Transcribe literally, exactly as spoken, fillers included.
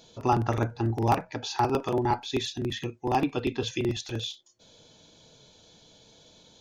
De planta rectangular capçada per un absis semicircular i petites finestres.